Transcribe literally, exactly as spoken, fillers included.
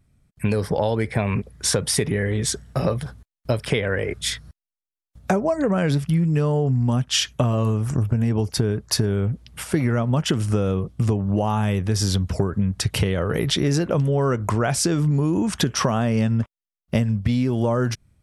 and those will all become subsidiaries of of K R H. I wonder, Myers, if you know much of, or been able to to figure out much of the the why this is important to K R H. Is it a more aggressive move to try and and be large